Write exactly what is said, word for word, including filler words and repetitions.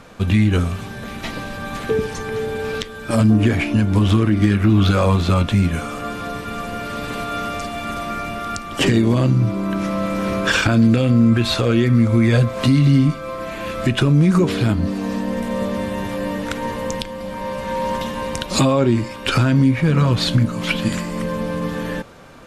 دیرا آن جشن بزرگ روز آزادی را کیوان خندان به سایه میگوید دیدی به تو میگفتم. آری تو همیشه راست میگفتی.